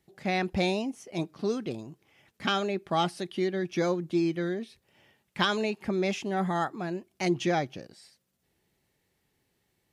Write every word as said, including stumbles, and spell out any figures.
campaigns, including County Prosecutor Joe Deters, County Commissioner Hartman, and judges.